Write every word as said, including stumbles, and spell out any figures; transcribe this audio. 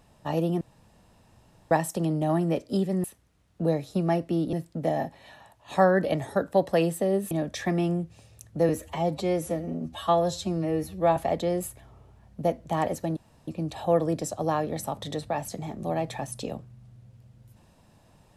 hiding and resting and knowing that even where he might be in the hard and hurtful places, you know, trimming those edges and polishing those rough edges, that that is when you can totally just allow yourself to just rest in him. Lord, I trust you.